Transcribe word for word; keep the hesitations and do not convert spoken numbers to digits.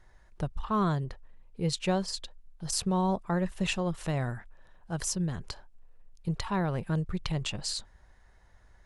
The pond is just a small artificial affair of cement, entirely unpretentious.